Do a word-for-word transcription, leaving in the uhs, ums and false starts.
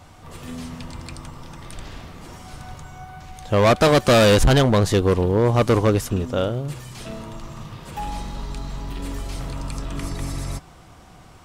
자, 왔다갔다의 사냥 방식으로 하도록 하겠습니다.